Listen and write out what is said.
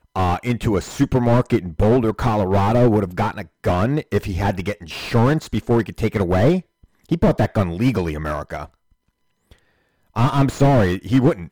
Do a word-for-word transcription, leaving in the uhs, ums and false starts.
uh, into a supermarket in Boulder, Colorado, would have gotten a gun if he had to get insurance before he could take it away? He bought that gun legally, America. I- I'm sorry, he wouldn't.